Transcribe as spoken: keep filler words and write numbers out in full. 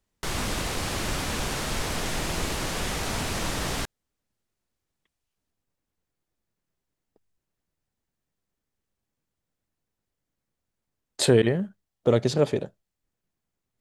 Sí, pero ¿a qué se refiere?